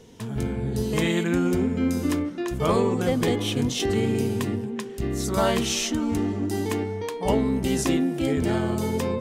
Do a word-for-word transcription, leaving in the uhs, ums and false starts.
Läden vor dem Bettchen stehen zwei Schuhe, und die sind genau